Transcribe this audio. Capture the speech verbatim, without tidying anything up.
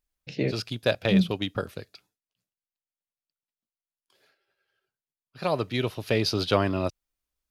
Thank you. Just keep that pace. We'll be perfect. Look at all the beautiful faces joining us.